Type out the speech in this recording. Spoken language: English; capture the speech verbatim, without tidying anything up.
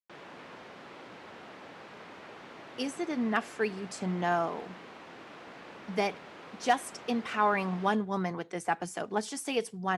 Is it enough for you to know that just empowering one woman with this episode, let's just say it's one